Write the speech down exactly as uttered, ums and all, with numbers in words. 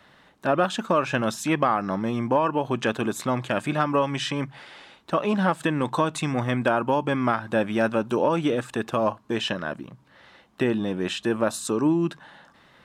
در بخش کارشناسی برنامه این بار با حجت الاسلام کفیل همراه میشیم تا این هفته نکاتی مهم در باب مهدویت و دعای افتتاح بشنویم. دلنوشته و سرود